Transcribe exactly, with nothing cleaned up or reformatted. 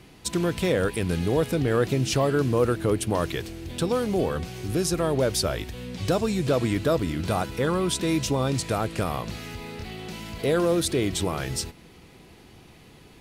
customer care in the North American charter motor coach market. To learn more, visit our website, w w w dot aero stage lines dot com. Aero Stage Lines,